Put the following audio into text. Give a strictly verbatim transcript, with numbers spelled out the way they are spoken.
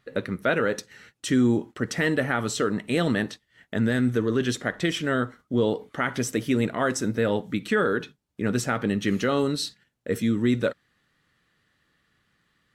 a Confederate to pretend to have a certain ailment, and then the religious practitioner will practice the healing arts and they'll be cured. You know, this happened in Jim Jones. If you read the